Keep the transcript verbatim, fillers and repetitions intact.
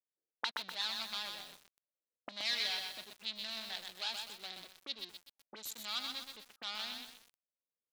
Up and down the highway, an area that became known as west of Atlantic City was synonymous with crime,